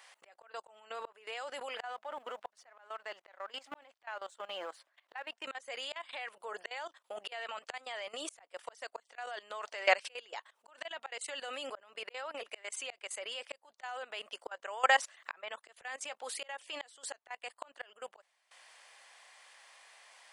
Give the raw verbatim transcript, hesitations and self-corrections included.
De acuerdo con un nuevo video divulgado por un grupo observador del terrorismo en Estados Unidos. La víctima sería Herb Gurdell, un guía de montaña de Niza que fue secuestrado al norte de Argelia. Gurdell apareció el domingo en un video en el que decía que sería ejecutado en veinticuatro horas, a menos que Francia pusiera fin a sus ataques contra el grupo.